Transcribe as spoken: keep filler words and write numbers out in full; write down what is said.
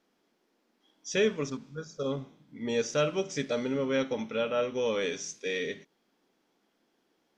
Sí, por supuesto. Mi Starbucks y también me voy a comprar algo, este,